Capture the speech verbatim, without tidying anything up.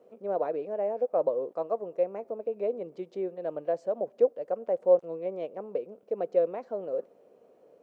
Nhưng mà bãi biển ở đây rất là bự, còn có vườn cây mát với mấy cái ghế nhìn chill chill, nên là mình ra sớm một chút để cắm tai phone ngồi nghe nhạc ngắm biển khi mà trời mát hơn nữa.